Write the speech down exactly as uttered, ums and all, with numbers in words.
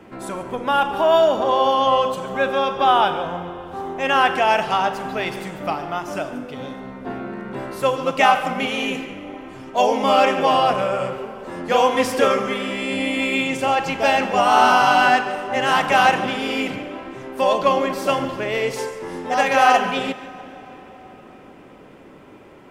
So I put my pole to the river bottom, and I gotta hide someplace to find myself again. So look out for me, oh muddy water, your mysteries are deep and wide, and I got a need for going someplace, and I got a need